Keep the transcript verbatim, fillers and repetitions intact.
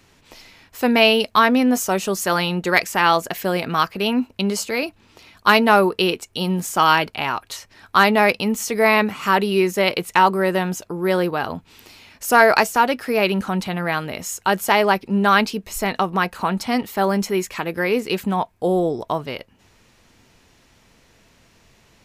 For me, I'm in the social selling, direct sales, affiliate marketing industry. I know it inside out. I know Instagram, how to use it, its algorithms really well. So I started creating content around this. I'd say like ninety percent of my content fell into these categories, if not all of it.